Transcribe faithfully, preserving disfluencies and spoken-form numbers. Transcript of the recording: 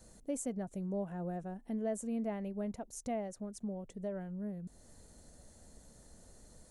They said nothing more, however, and Leslie and Annie went upstairs once more to their own room.